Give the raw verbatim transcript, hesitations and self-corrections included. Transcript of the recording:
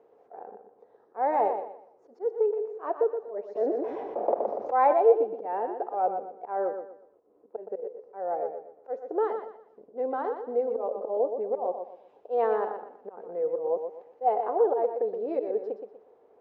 from. All right, so just thinking type of portions. Friday begins um, our, what is it, our uh, first of the month. New month, new goals, new roles. And, not new rules, but I would like for you to